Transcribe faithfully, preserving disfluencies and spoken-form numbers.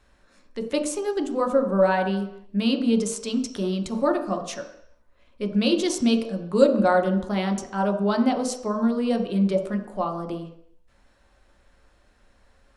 The fixing of a dwarf variety may be a distinct gain to horticulture. It may just make a good garden plant out of one that was formerly of indifferent quality.